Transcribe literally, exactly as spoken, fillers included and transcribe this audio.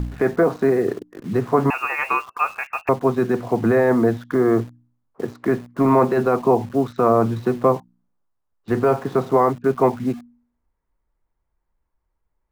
fait peur, c'est des fois, je me va poser des problèmes. Est-ce que, est-ce que tout le monde est d'accord pour ça? Je sais pas. J'ai peur que ce soit un peu compliqué.